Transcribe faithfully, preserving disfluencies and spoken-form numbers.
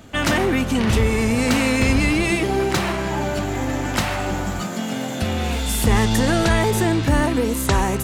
American dream. Satellites and parasites.